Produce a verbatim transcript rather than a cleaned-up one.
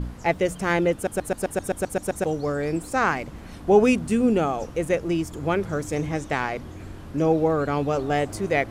At this time, it's we're inside. What we do know is at least one person has died. No word on what led to that